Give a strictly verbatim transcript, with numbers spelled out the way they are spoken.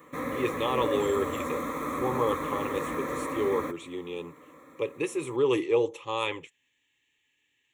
He is not a lawyer. He's a former economist with the Steelworkers Union. But this is really ill-timed